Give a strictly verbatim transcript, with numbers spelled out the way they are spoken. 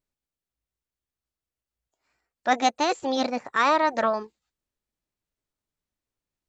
ПГТ Смирных аэродром.